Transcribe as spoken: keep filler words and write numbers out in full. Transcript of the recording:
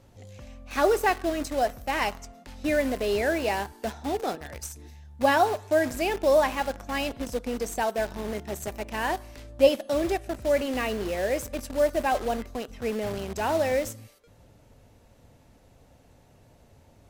How is that going to affect here in the Bay Area, the homeowners? Well, for example, I have a client who's looking to sell their home in Pacifica. They've owned it for forty-nine years. It's worth about one point three million dollars.